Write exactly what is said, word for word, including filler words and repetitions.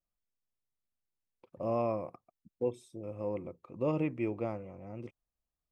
اه، بص هقول لك، ظهري بيوجعني يعني عندي